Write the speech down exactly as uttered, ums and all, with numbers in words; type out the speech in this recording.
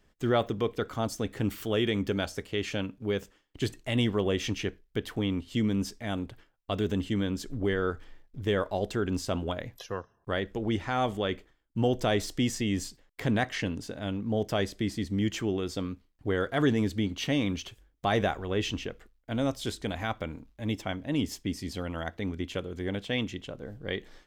throughout the book, they're constantly conflating domestication with just any relationship between humans and other than humans where they're altered in some way. Sure. Right? But we have like multi-species connections and multi-species mutualism where everything is being changed by that relationship. And then that's just going to happen anytime any species are interacting with each other. They're going to change each other, right?